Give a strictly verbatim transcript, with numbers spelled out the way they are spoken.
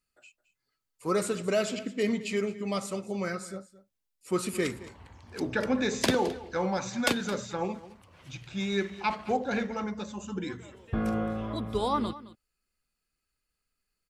Foram essas brechas que permitiram que uma ação como essa fosse feita. O que aconteceu é uma sinalização de que há pouca regulamentação sobre isso. O dono